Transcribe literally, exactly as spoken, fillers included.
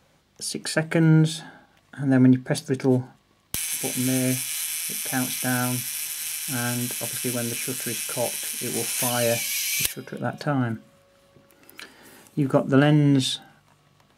six seconds, and then when you press the little button there, it counts down, and obviously when the shutter is cocked it will fire the shutter at that time. You've got the lens